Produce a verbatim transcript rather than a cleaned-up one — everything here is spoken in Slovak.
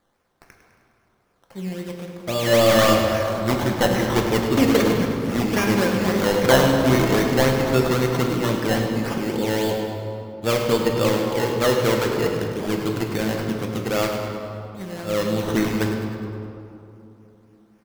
Dici taký kopot, krajinci to sú nechodí o krajinci, o veľké obete, o veľké obete, pretože dobrý krajinský fotograf musí